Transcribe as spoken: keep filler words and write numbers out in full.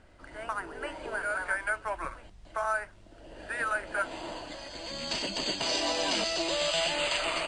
Fine, the meeting went well. Okay, no problem. Bye. See you later.